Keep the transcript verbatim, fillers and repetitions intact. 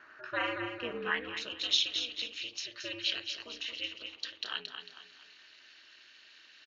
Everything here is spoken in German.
Kein Meinungsunterschied mit dem Vizekönig als Grund für den Rücktritt an.